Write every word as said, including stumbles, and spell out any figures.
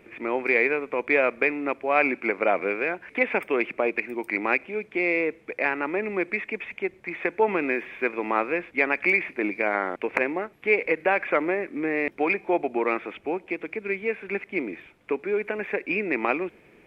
με όμβρια ύδατα τα οποία μπαίνουν από άλλη πλευρά βέβαια. Και σε αυτό έχει πάει τεχνικό κλιμάκιο και αναμένουμε επίσκεψη και τις επόμενες εβδομάδες για να κλείσει τελικά το θέμα και εντάξαμε με πολύ κόπο, μπορώ να σας πω, και το κέντρο υγείας της Λευκήμης, το οποίο ήταν, είναι μάλλον